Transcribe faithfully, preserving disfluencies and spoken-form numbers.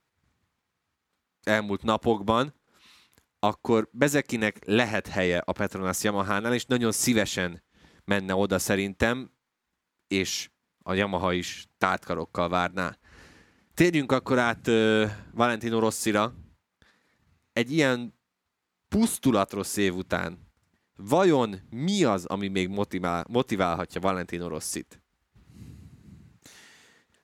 elmúlt napokban, akkor Bezzecchinek lehet helye a Petronas Yamahánál, és nagyon szívesen menne oda szerintem, és a Yamaha is tártkarokkal várná. Térjünk akkor át uh, Valentino Rossira. Egy ilyen pusztulatrossz év után vajon mi az, ami még motivál, motiválhatja Valentino Rossit?